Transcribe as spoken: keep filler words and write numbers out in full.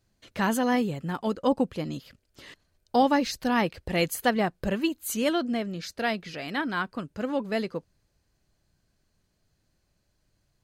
Kazala je jedna od okupljenih. Ovaj štrajk predstavlja prvi cjelodnevni štrajk žena nakon prvog velikog